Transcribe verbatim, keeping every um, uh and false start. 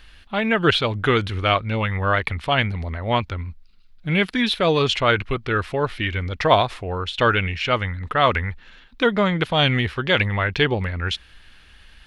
I never sell goods without knowing where I can find them when I want them, and if these fellows try to put their forefeet in the trough or start any shoving and crowding, they're going to find me forgetting my table manners.